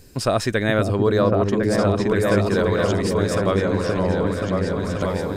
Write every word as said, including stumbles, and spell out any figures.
sa asi tak najviac hovorí, alebo o čom ty sa asi predstaviteľe hovoria, že vyslovene sa bavia možno